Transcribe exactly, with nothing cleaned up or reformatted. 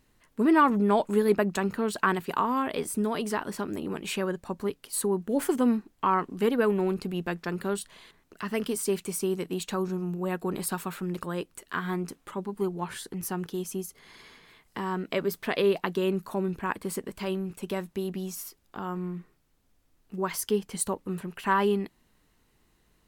Women are not really big drinkers, and if you are, it's not exactly something that you want to share with the public. So both of them are very well known to be big drinkers. I think it's safe to say that these children were going to suffer from neglect, and probably worse in some cases. Um, it was pretty, again, common practice at the time to give babies um, whiskey to stop them from crying.